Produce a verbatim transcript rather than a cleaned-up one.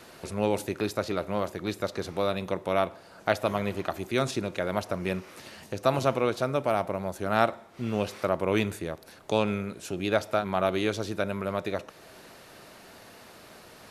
los nuevos ciclistas y las nuevas ciclistas que se puedan incorporar a esta magnífica afición, sino que además también estamos aprovechando para promocionar nuestra provincia con subidas tan maravillosas y tan emblemáticas.